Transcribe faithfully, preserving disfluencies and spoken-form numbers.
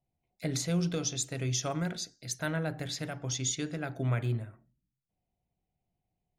Els seus dos estereoisòmers estan a la tercera posició de la cumarina.